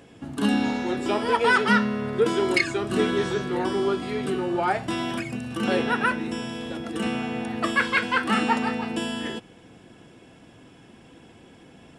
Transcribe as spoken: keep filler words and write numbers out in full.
When something isn't, listen, when something isn't normal with you, you know why? Hey.